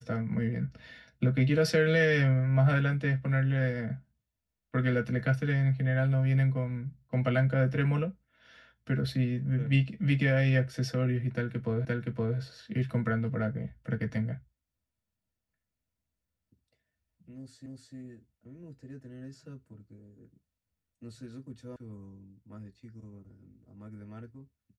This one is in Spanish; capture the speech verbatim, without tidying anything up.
Está muy bien. Lo que quiero hacerle más adelante es ponerle, porque la Telecaster en general no vienen con, con palanca de trémolo, pero sí Sí. vi, vi que hay accesorios y tal que puedes, tal que puedes ir comprando para que, para que tenga. No sé, no sé. A mí me gustaría tener esa porque, no sé, yo escuchaba mucho más de chico eh, a Mac DeMarco